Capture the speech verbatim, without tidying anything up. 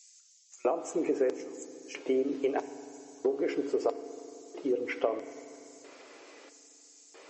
Pflanzengesellschaften stehen in einem logischen Zusammenhang mit ihren Standorten.